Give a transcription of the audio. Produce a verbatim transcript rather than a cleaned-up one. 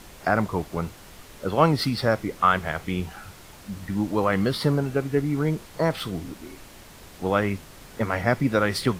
Adam Copeland. As long as he's happy, I'm happy. Do, will I miss him in a W W E ring? Absolutely. Will I? Am I happy that I still